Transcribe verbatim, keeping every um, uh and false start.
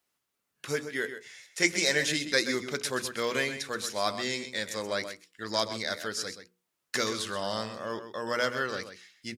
put your take the energy that you would put towards building, towards lobbying, and if the like your lobbying efforts like goes wrong or or whatever, like you